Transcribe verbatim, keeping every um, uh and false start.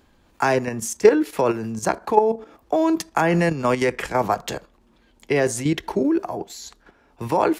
einen stilvollen Sakko und eine neue Krawatte. Er sieht cool aus. Wolf